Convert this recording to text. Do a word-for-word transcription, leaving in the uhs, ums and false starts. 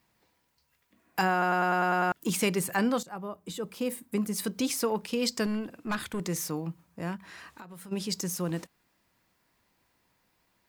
Äh, ich sehe das anders, aber ist okay, wenn das für dich so okay ist, dann mach du das so. Ja? Aber für mich ist das so nicht.